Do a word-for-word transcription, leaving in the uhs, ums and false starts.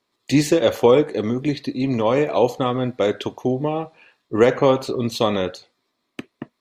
Dieser Erfolg ermöglichte ihm neue Aufnahmen bei Takoma Records und Sonet.